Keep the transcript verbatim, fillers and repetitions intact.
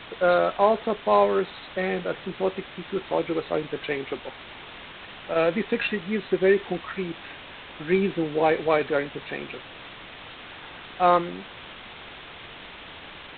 uh, alpha powers and asymptotic T two modulus are interchangeable. Uh, this actually gives a very concrete reason why, why they are interchangeable. Um,